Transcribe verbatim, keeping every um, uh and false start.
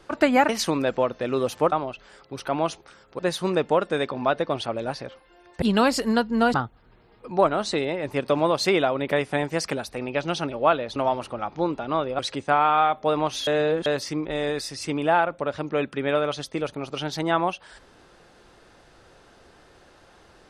deporte ya es un deporte, Ludosport, vamos, buscamos, pues es un deporte de combate con sable láser. Y no es, no, no es... Bueno, sí, en cierto modo sí, la única diferencia es que las técnicas no son iguales, no vamos con la punta, ¿no? Digamos, pues quizá podemos eh, sim, eh, similar, por ejemplo, el primero de los estilos que nosotros enseñamos